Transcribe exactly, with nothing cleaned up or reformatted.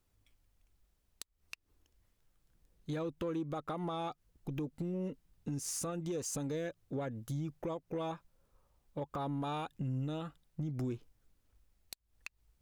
Yau toli bakama kutoku nsandi sange wadi kula kula okama nna nibue.